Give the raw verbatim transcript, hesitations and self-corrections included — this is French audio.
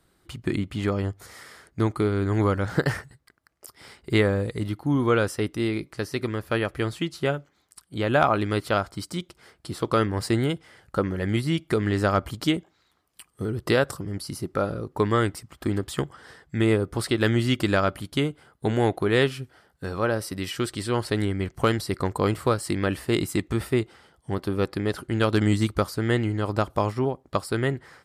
il pige rien. Donc, euh, donc voilà. et, euh, et du coup, voilà, ça a été classé comme inférieur. Puis ensuite, il y a, il y a l'art, les matières artistiques qui sont quand même enseignées, comme la musique, comme les arts appliqués, euh, le théâtre, même si c'est pas commun et que c'est plutôt une option. Mais euh, pour ce qui est de la musique et de l'art appliqué, au moins au collège, euh, voilà, c'est des choses qui sont enseignées. Mais le problème, c'est qu'encore une fois, c'est mal fait et c'est peu fait. On te va te mettre une heure de musique par semaine, une heure d'art par jour, par semaine.